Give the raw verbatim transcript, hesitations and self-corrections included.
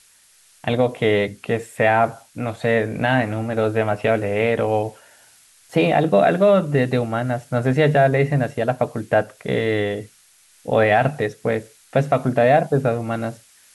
Algo que, que sea, no sé, nada de números, demasiado leer o... Sí, algo, algo de, de humanas. No sé si allá le dicen así a la facultad que... o de artes, pues. Pues facultad de artes o de humanas.